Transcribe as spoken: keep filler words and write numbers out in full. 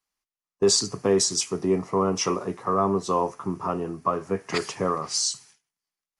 This is the basis for the influential "A Karamazov Companion" by Victor Terras.